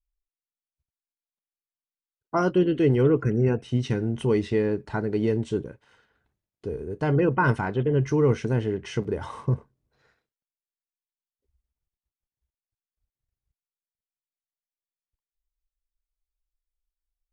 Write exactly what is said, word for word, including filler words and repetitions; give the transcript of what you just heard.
啊，对对对，牛肉肯定要提前做一些它那个腌制的，对对对，但没有办法，这边的猪肉实在是吃不了。